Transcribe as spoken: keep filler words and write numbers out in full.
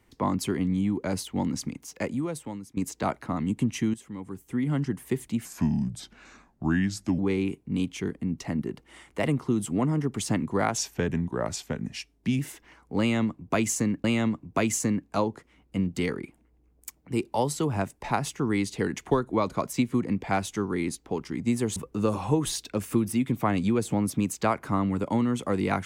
sponsor in U S Wellness Meats. At U S wellness meats dot com, you can choose from over three hundred fifty foods raised the way nature intended. That includes one hundred percent grass-fed and grass-finished beef, lamb, bison, lamb, bison, elk, and dairy. They also have pasture-raised heritage pork, wild-caught seafood, and pasture-raised poultry. These are the host of foods that you can find at U S wellness meats dot com, where the owners are the actual